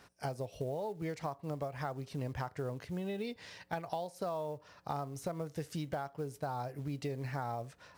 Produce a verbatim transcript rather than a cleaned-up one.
as a whole. We're talking about how we can impact our own community. And also, um, some of the feedback was that we didn't have